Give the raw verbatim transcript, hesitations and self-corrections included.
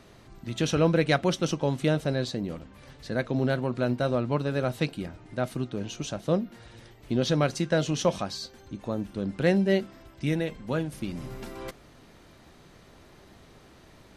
Dichoso el hombre que ha puesto su confianza en el Señor. Será como un árbol plantado al borde de la acequia, da fruto en su sazón y no se marchitan sus hojas, y cuanto emprende tiene buen fin.